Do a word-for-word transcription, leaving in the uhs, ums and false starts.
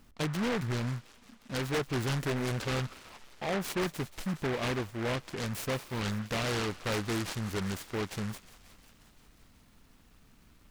I viewed him as representing in turn all sorts of people out of luck and suffering dire privations and misfortunes.